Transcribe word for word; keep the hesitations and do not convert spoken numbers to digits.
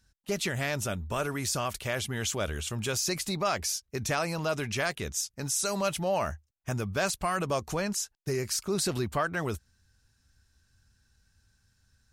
Get your hands on buttery soft cashmere sweaters from just sixty bucks, Italian leather jackets, and so much more. And the best part about Quince, they exclusively partner with